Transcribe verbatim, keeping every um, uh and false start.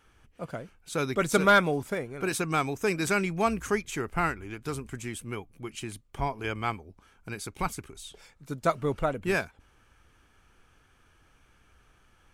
Okay. So the, but it's so, a mammal thing, isn't But it? it's a mammal thing. There's only one creature, apparently, that doesn't produce milk, which is partly a mammal, and it's a platypus. The duck-billed platypus? Yeah.